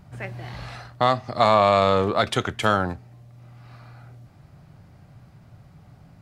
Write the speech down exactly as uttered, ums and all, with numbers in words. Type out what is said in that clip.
What's like that? Huh? Uh, I took a turn.